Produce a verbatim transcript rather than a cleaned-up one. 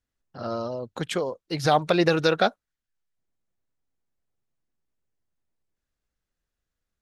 अ, कुछ एग्जाम्पल इधर उधर का।